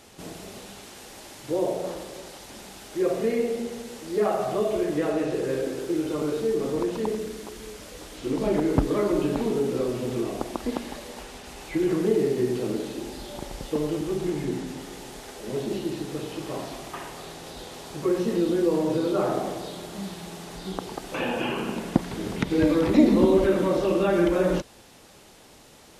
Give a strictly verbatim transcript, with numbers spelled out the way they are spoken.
Bon. Puis après, il y a d'autres, il y a les, euh, que nous avons laissé, vous la connaissez. Je ne veux pas vous raconter tout de la maison là. Je les connais, les traversées. Ils sont un peu plus vieux. On sait ce qui se passe, se passe. Vous connaissez le vélo en Zerdag. C'est un peu plus, on va faire un soldat,